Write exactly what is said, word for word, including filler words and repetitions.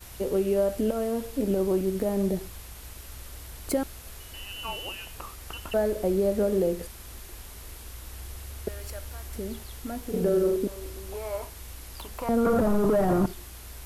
oyot loyo i lobo Uganda. Cam cal aye Rolex chapati ma kidolo iye kiketo tong gweno